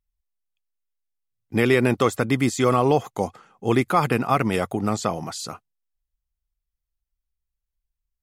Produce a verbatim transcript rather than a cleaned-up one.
neljännentoista divisioonan lohko oli kahden armeijakunnan saumassa.